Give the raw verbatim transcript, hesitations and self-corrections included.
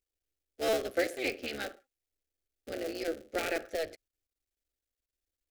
Well, the first thing that came up when you brought up the